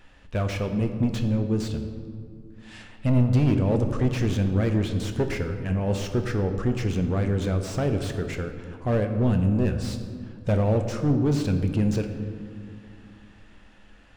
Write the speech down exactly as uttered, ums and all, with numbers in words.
Thou shalt make me to know wisdom. And indeed, all the preachers and writers in Scripture, and all scriptural preachers and writers outside of Scripture, are at one in this, that all true wisdom begins at